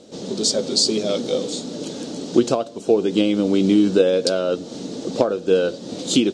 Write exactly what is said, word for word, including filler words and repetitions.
We'll just have to see how it goes. We talked before the game, and we knew that uh, part of the key to